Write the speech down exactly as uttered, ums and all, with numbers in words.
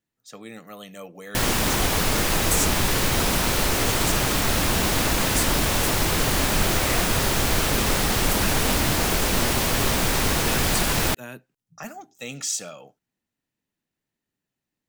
so we didn't really know where he was. That? I don't think so.